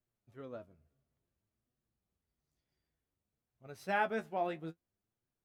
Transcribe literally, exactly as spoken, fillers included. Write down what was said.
through eleven. On a Sabbath, while he was